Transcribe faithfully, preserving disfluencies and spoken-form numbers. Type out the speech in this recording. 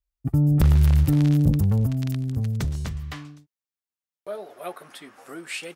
Well, welcome to Brew Shed